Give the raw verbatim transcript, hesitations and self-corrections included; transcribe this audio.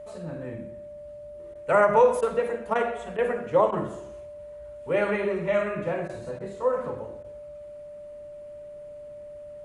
in the New. There are books of different types and different genres. We're reading here in Genesis, a historical book.